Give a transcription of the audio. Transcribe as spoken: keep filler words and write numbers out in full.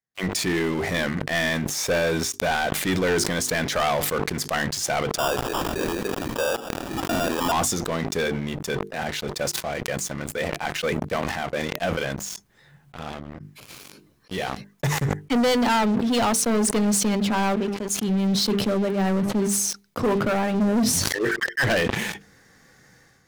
to him and says that Fiedler is going to stand trial for conspiring to sabotage. Uh, Moss is going to need to actually testify against him as they actually don't have any evidence. Um, yeah. And then um, he also is going to stand trial because he managed to kill the guy with his cool karate moves. Right.